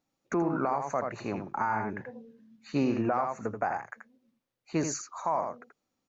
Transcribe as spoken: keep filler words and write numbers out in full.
to laugh at him, and he laughed back. His heart